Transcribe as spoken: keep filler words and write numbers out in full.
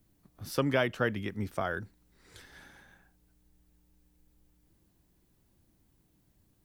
Some guy tried to get me fired.